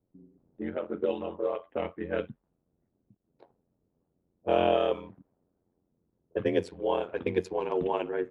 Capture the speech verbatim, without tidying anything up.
Do you have the bill number off the top of your head? Um, I think it's one. I think it's one oh one, right?